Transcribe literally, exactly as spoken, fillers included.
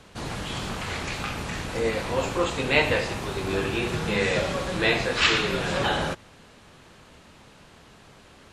Ε, ως προς την ένταση που δημιουργήθηκε μέσα στην